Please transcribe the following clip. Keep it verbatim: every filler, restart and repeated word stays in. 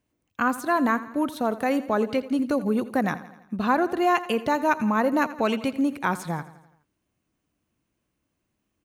ᱟᱥᱲᱟ ᱱᱟᱜᱽᱯᱩᱨ ᱥᱚᱨᱠᱟᱨᱤ ᱯᱚᱞᱤᱴᱮᱠᱱᱤᱠ ᱫᱚ ᱦᱩᱭᱩᱜ ᱠᱟᱱᱟ ᱵᱷᱟᱨᱚᱛ ᱨᱮᱭᱟᱜ ᱮᱴᱟᱜᱟᱜ ᱢᱟᱨᱮᱱᱟᱜ ᱯᱚᱞᱤᱴᱮᱠᱱᱤᱠ ᱟᱥᱲᱟ ᱾